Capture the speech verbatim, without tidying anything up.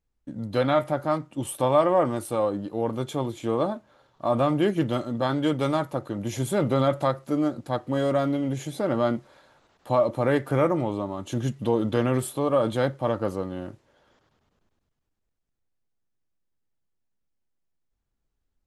Döner takan ustalar var mesela, orada çalışıyorlar. Adam diyor ki "Dö- ben diyor döner takıyorum." Düşünsene, döner taktığını takmayı öğrendiğimi düşünsene. Ben pa- parayı kırarım o zaman. Çünkü do- döner ustaları acayip para kazanıyor.